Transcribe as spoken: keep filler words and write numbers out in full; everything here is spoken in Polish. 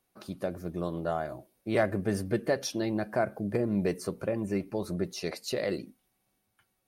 tak wyglądają, jakby zbytecznej na karku gęby co prędzej pozbyć się chcieli